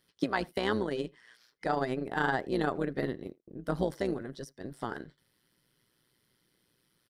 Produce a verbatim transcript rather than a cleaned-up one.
keep my family going, uh, you know, it would have been, the whole thing would have just been fun.